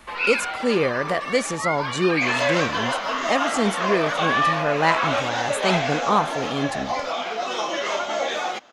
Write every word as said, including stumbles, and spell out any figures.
It's clear that this is all Julia's doings. Ever since Ruth went into her Latin class, they have been awfully intimate.